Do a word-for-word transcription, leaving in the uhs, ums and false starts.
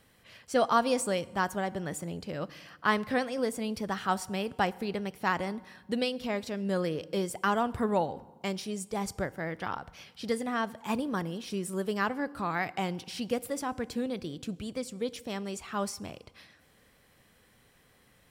So obviously, that's what I've been listening to. I'm currently listening to The Housemaid by Frida McFadden. The main character, Millie, is out on parole, and she's desperate for a job. She doesn't have any money. She's living out of her car, and she gets this opportunity to be this rich family's housemaid.